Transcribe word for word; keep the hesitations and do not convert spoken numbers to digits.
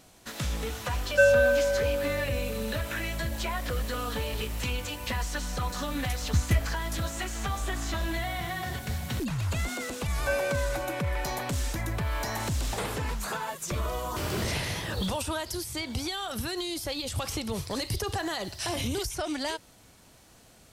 Les paquets sont distribués, une pluie de cadeaux dorés. Les dédicaces s'entremêlent sur cette radio, c'est sensationnel. Cette radio. Bonjour à tous et bienvenue. Ça y est, je crois que c'est bon. On est plutôt pas mal. Nous sommes là.